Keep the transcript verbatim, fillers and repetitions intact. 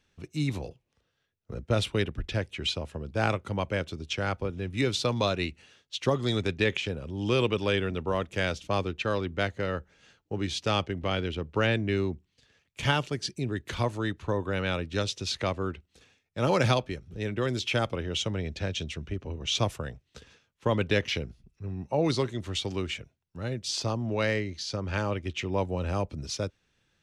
of evil. And the best way to protect yourself from it. That'll come up after the chaplet. And if you have somebody struggling with addiction, a little bit later in the broadcast, Father Charlie Becker will be stopping by. There's a brand new Catholics in Recovery program out I just discovered. And I want to help you. You know, during this chaplet, I hear so many intentions from people who are suffering from addiction. I'm always looking for a solution, right? Some way, somehow to get your loved one help and to set